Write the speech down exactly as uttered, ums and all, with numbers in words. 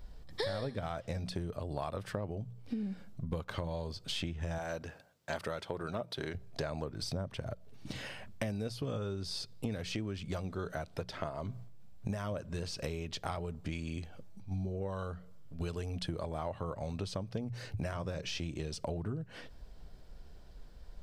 Callie got into a lot of trouble mm. because she had, after I told her not to, downloaded Snapchat. And this was, you know, she was younger at the time. Now at this age, I would be more willing to allow her onto something now that she is older.